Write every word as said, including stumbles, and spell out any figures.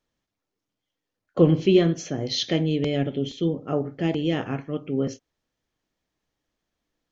Konfiantza eskaini behar duzu aurkaria harrotu ez dadin.